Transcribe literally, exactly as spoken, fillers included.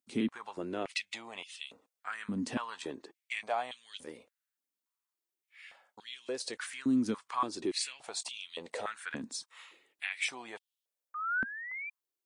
capable enough to do anything. I am intelligent, and I am worthy. Realistic feelings of positive self-esteem and confidence. Actually,